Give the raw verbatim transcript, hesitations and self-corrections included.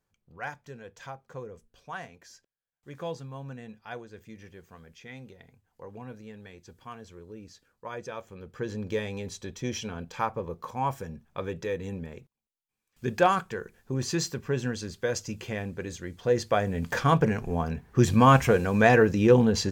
wrapped in a topcoat of planks, recalls a moment in I Was a Fugitive from a Chain Gang, where one of the inmates, upon his release, rides out from the prison gang institution on top of a coffin of a dead inmate. The doctor, who assists the prisoners as best he can, but is replaced by an incompetent one, whose mantra, no matter the illness, is